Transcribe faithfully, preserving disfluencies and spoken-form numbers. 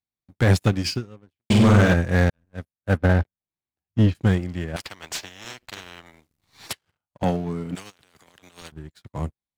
bastardiserede versioner af, af, af, af hvad IFMA egentlig er, kan man sige, ikke? Og øh, noget af det er godt, og noget af det er ikke så godt.